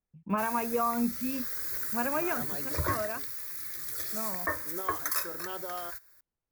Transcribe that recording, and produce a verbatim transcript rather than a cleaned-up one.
Maramaglionchi. Maramaglionchi c'è ancora? No. No, è tornato a...